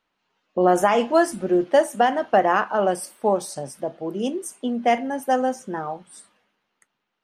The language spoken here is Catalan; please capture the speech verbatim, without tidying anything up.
Les aigües brutes van a parar a les fosses de purins internes de les naus.